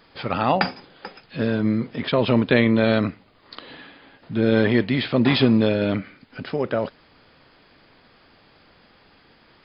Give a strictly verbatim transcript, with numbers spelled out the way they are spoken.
verhaal. Um, ik zal zo meteen uh, de heer Dies van Diezen uh, het voortouw